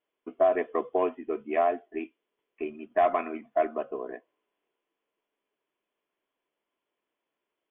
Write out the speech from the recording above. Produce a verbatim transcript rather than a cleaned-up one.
fare proposito di altri che imitavano il Salvatore.